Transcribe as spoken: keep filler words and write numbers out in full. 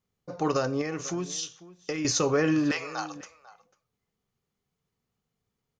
por Daniel Fuchs e Isobel Lennart.